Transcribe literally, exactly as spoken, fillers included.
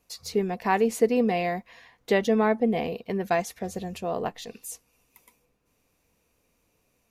to Makati City Mayor Jejomar Binay in the vice presidential elections.